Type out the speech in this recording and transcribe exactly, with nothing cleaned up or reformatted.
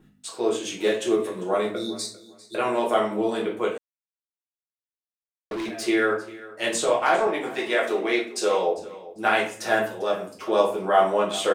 as close as you get to it from the running backs. I don't know if I'm willing to put elite tier. And so I don't even think you have to wait till ninth, tenth, eleventh, twelfth in round one to start